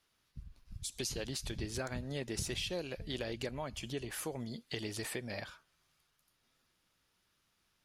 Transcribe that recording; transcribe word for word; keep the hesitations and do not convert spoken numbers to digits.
Spécialiste des araignées des Seychelles, il a également étudié les fourmis et les éphémères.